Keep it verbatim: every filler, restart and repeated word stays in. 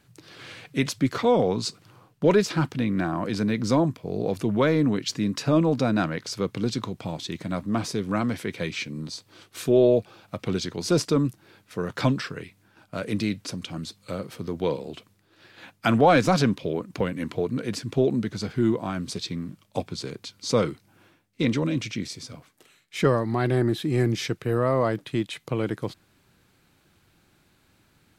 It's because what is happening now is an example of the way in which the internal dynamics of a political party can have massive ramifications for a political system, for a country, uh, indeed sometimes uh, for the world. And why is that important, point important? It's important because of who I'm sitting opposite. So, Ian, do you want to introduce yourself? Sure. My name is Ian Shapiro. I teach political